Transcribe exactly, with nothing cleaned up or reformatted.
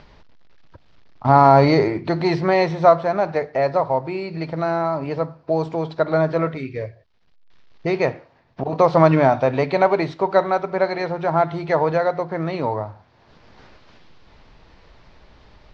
हाँ ये क्योंकि इसमें इस हिसाब से है ना, एज अ हॉबी लिखना, ये सब पोस्ट वोस्ट कर लेना, चलो ठीक है। ठीक है, वो तो समझ में आता है, लेकिन अगर इसको करना है तो फिर अगर ये सोचा हाँ ठीक है हो जाएगा, तो फिर नहीं होगा।